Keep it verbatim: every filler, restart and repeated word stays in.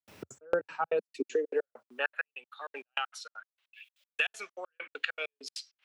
the third highest contributor of methane and carbon dioxide. That's important because